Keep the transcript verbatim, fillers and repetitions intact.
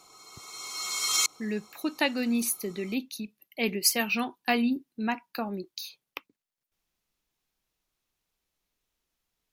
Le protagoniste de l'équipe est le sergent Ali McCormick.